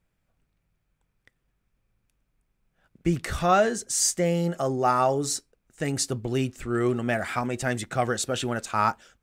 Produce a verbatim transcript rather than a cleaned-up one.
Because stain allows things to bleed through no matter how many times you cover it, especially when it's hot,